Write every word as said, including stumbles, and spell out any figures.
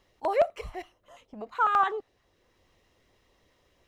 โอ๊ยแกหิมพานต์